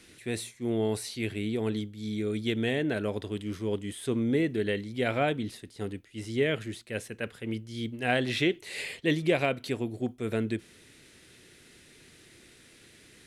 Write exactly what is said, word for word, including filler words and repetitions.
Situation en Syrie, en Libye et au Yémen, à l'ordre du jour du sommet de la Ligue arabe. Il se tient depuis hier jusqu'à cet après-midi à Alger. La Ligue arabe qui regroupe vingt-deux